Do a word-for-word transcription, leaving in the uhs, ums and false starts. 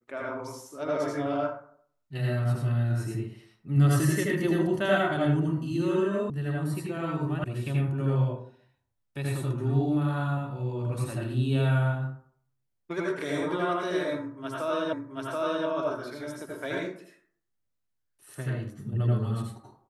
Carlos, algo así, ¿no? Eh, más o menos así. No sé si a ti te gusta algún ídolo de la música urbana, por ejemplo, Peso Pluma o Rosalía. Fíjate que últimamente me ha estado, me ha estado llamando la atención este Fate. Fate, no lo conozco.